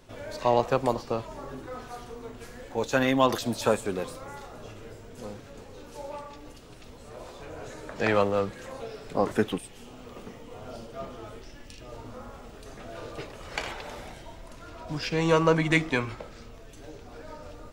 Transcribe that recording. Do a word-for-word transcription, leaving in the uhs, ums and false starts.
Biz kahvaltı yapmadık da. Poğaça neyim aldık şimdi çay söyleriz. Eyvallah abi. Afiyet olsun. Bu şeyin yanına bir gidelim diyorum.